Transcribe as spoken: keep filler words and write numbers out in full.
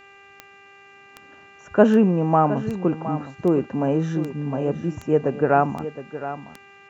Скажи мне, мама, сколько стоит моей жизни моя беседа грамма?